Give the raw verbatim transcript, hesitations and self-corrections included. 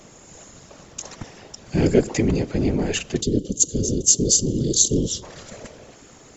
а как ты меня понимаешь, кто тебе подсказывает смысл моих слов?